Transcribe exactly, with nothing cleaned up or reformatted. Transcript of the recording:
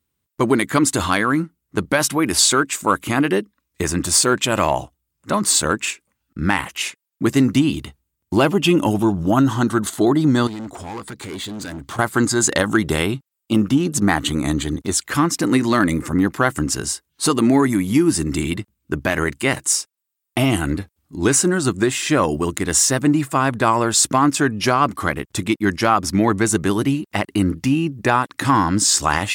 But when it comes to hiring, the best way to search for a candidate isn't to search at all. Don't search. Match with Indeed. Leveraging over one hundred forty million qualifications and preferences every day, Indeed's matching engine is constantly learning from your preferences. So the more you use Indeed, the better it gets. And listeners of this show will get a seventy-five dollars sponsored job credit to get your jobs more visibility at Indeed.com slash